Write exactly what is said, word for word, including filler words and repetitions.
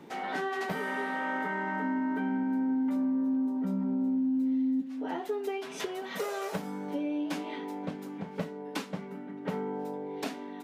Whatever makes you happy.